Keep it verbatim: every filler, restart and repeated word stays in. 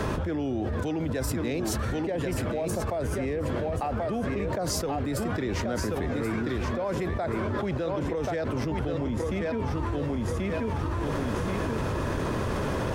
pelo volume de acidentes, volume que a gente possa fazer a duplicação a desse trecho, né, prefeito? Desse trecho. Então a gente está cuidando do projeto junto com o município, junto com o município.